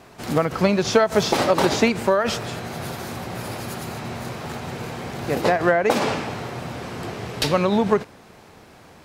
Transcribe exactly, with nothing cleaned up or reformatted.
I'm going to clean the surface of the seat first. Get that ready. We're going to lubricate.